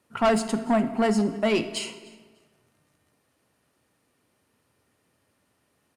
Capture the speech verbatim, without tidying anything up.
Close to Point Pleasant Beach.